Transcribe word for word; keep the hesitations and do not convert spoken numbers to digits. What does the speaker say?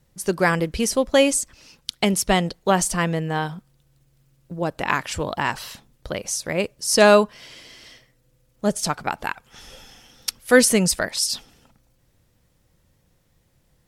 It's the grounded, peaceful place, and spend less time in the what the actual F place, right? So let's talk about that. First things first.